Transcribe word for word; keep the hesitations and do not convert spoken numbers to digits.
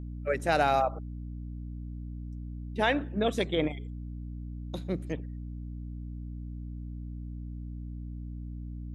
Aprovechar a... Chan, no sé quién es.